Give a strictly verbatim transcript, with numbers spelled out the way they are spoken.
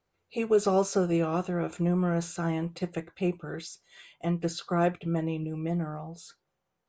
He was also the author of numerous scientific papers, and described many new minerals.